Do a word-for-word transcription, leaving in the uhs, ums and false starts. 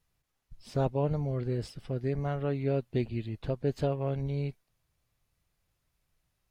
زبان مورد استفاده من را یاد بگیرید تا بتوانید